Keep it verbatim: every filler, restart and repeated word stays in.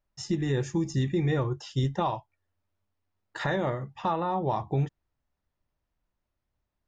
系列书籍并没有提到凯尔帕拉瓦公